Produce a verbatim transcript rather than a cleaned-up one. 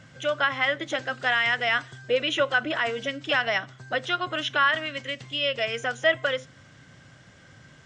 बच्चों का health checkup कराया गया। बेबी शो का भी आयोजन किया गया। बच्चों को पुरस्कार भी वितरित किए गए। इस अवसर पर